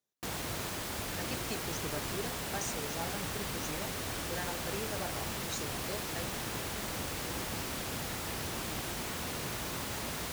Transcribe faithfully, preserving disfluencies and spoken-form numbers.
Aquest tipus d'obertura va ser usada amb profusió durant el període barroc i sobretot a Itàlia.